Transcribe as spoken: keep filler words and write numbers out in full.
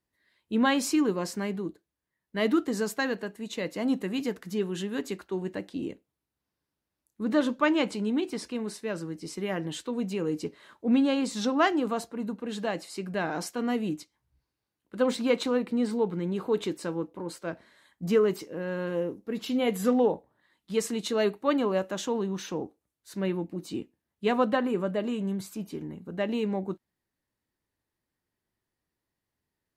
И мои силы вас найдут. Найдут и заставят отвечать. Они-то видят, где вы живете, кто вы такие. Вы даже понятия не имеете, с кем вы связываетесь реально, что вы делаете. У меня есть желание вас предупреждать всегда, остановить. Потому что я человек незлобный, не хочется вот просто делать, э, причинять зло, если человек понял и отошел и ушел с моего пути. Я водолей, водолей не мстительный. Водолеи могут